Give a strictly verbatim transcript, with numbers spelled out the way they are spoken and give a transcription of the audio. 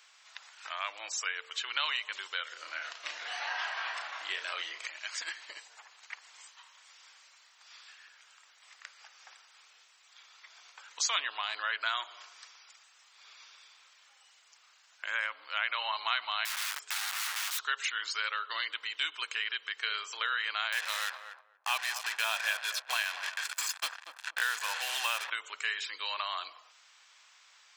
No, I won't say it, but you know you can do better than that. Okay. You know you can. What's on your mind right now? I know on my mind scriptures that are going to be duplicated because Larry and I are, obviously God had this plan because there's a whole lot of duplication going on.